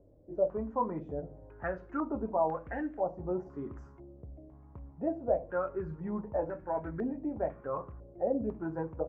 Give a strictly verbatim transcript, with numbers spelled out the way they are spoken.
piece of information has true to the power n possible states. This vector is viewed as a probability vector and represents the